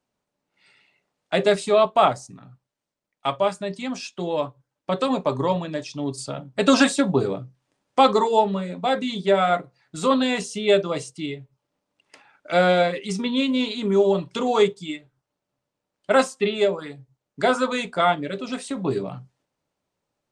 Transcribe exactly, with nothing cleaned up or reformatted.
Это все опасно. Опасно тем, что потом и погромы начнутся. Это уже все было. Погромы, Бабий Яр, зоны оседлости, э, изменение имен, тройки, расстрелы, газовые камеры. Это уже все было.